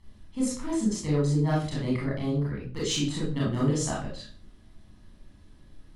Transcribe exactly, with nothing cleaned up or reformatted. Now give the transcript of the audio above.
His presence there was enough to make her angry, but she took no notice of it.